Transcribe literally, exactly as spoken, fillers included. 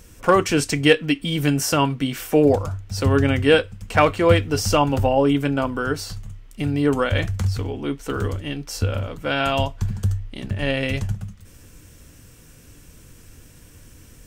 approaches to get the even sum before. So we're going to get calculate the sum of all even numbers in the array. So we'll loop through int uh, val in a